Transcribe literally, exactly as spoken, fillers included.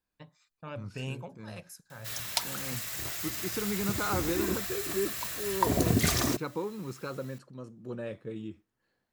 Então é Com bem certeza. complexo, cara. É, porque, se eu não me engano, eu tava vendo, já teve, tipo, no Japão, uns casamentos com umas bonecas aí.